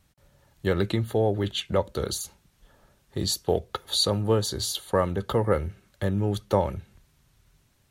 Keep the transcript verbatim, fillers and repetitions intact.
You're looking for witch doctors. He spoke some verses from the Quran and moved on.